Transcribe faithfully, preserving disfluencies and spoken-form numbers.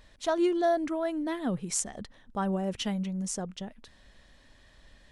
"Shall you learn drawing now?" he said, by way of changing the subject.